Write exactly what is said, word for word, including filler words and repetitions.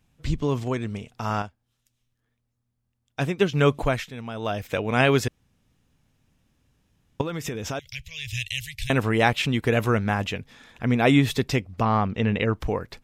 People avoided me. Uh, I think there's no question in my life that when I was Well, let me say this. I, I probably have had every kind of reaction you could ever imagine. I mean, I used to take bomb in an airport.